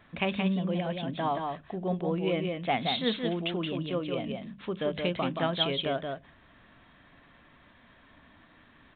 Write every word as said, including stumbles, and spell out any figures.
开心能够邀请到故宫博物院展示服务处研究员负责推广教学的